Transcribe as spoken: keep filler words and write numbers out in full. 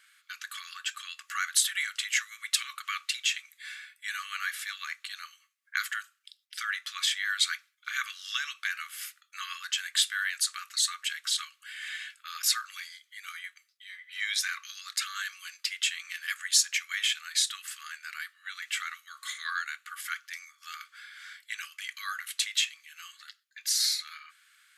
at the college called The Private Studio Teacher, where we talk about teaching, you know, and I feel like, you know, after thirty plus years, I, I have a little bit of knowledge and experience about the subject, so uh, certainly, you know, you, you use that all the time when teaching in every situation. I still find that I really try to work hard at perfecting the, you know, the art of teaching, you know, that it's, uh,